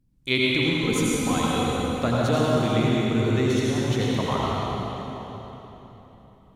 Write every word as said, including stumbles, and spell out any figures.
ഏറ്റവും പ്രസിദ്ധമായ തഞ്ചാവൂരിലെ ബൃഹദേശ്വര ക്ഷേത്രമാണ്.